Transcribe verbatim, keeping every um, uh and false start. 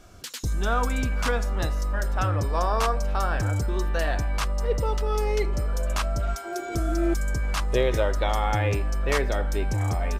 Snowy Christmas. First time in a long time. How cool is that? Hey, boy. There's our guy. There's our big guy.